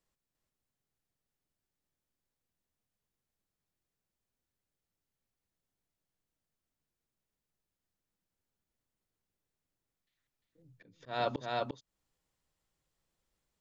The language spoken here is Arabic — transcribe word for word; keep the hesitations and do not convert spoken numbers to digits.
فبص